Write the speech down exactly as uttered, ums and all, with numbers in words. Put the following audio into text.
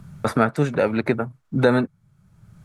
ما سمعتوش ده قبل كده، ده من